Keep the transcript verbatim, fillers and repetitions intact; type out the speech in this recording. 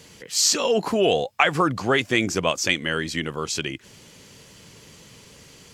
So cool. I've heard great things about Saint Mary's University.